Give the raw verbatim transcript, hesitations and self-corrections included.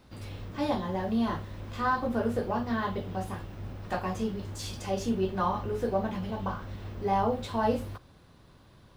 ถ้าอย่างนั้นแล้วเนี่ยถ้าคุณเฟิร์นรู้สึกว่างานเป็นอุปสรรคกับการใช้ชีวิตเนาะรู้สึกว่ามันทำให้ลำบากแล้วช้อยส์